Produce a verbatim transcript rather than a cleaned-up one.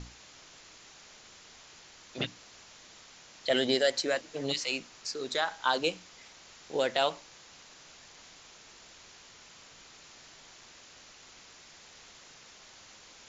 चलो ये तो अच्छी बात है, तुमने सही सोचा। आगे वो हटाओ।